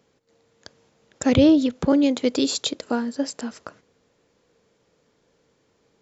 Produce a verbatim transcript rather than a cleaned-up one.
корея япония две тысячи два заставка